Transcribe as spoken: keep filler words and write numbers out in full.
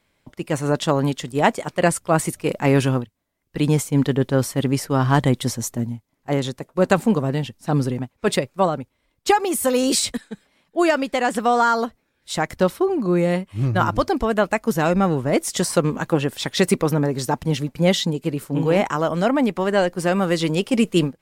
optika sa začalo niečo diať a teraz klasické, a Jožo hovorí, prinesiem to do toho servisu a hádaj, čo sa stane. A ja, že tak bude tam fungovať, ne? Že samozrejme. Počkaj, volá mi. Čo myslíš? Ujo mi teraz volal. Však to funguje. No a potom povedal takú zaujímavú vec, čo som, akože však všetci poznáme, takže zapneš, vypneš, niekedy funguje, mm-hmm. ale on normálne povedal takú zaujímavú vec, že niekedy tým